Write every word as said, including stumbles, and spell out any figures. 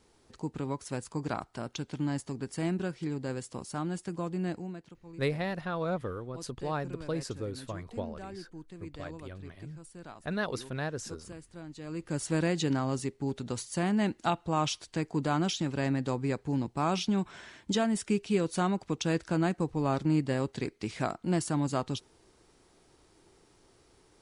Prvog svjetskog rata, četrnaestog decembra hiljadu devetsto osamnaeste. godine u metropolitanu. They had, however, what supplied the place of those fine qualities, replied the young man, and that was fanaticism. Sestra Anđelika sve ređe nalazi put do scene, a plašt tek u današnje vreme dobija punu pažnju, Đanis Kiki je od samog početka najpopularniji deo triptiha, ne samo zato što